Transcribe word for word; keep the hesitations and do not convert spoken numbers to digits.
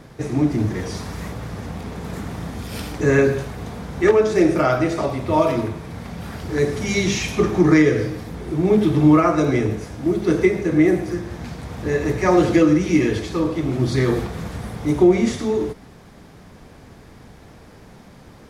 de muito interesse. Eu, antes de entrar neste auditório, quis percorrer muito demoradamente, muito atentamente, aquelas galerias que estão aqui no museu, e com isto